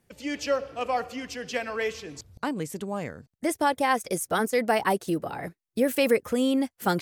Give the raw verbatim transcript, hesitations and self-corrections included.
The future of our future generations. I'm Lisa Dwyer. This podcast is sponsored by I Q Bar, your favorite clean, functional